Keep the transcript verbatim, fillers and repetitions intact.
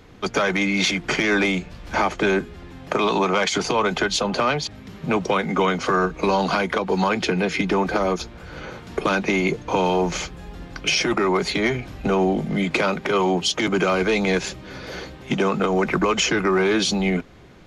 With diabetes, you clearly have to put a little bit of extra thought into it sometimes. No point in going for a long hike up a mountain if you don't have plenty of sugar with you. No, you can't go scuba diving if you don't know what your blood sugar is, and you